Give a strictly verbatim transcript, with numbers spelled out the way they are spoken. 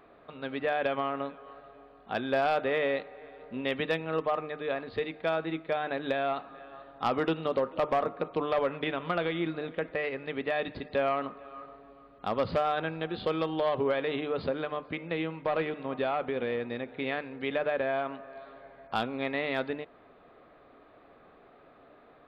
എന്ന വിചാരമാണ്. അല്ലാതെ നബി തങ്ങൾ പറഞ്ഞത് അനുസരിക്കാതിരിക്കാനല്ല, അവിടുന്ന് തൊട്ട ബർക്കത്തുള്ള വണ്ടി നമ്മളെ കയ്യിൽ നിൽക്കട്ടെ എന്ന് വിചാരിച്ചിട്ടാണ്. അവസാനം നബി സല്ലല്ലാഹു അലൈഹി വസല്ലമ പിന്നെയും പറയുന്നു, ജാബിറേ നിനക്ക് ഞാൻ വില തരാം. അങ്ങനെ അതിന്